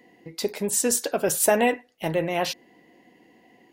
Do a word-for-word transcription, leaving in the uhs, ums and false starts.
to consist of a Senate and a National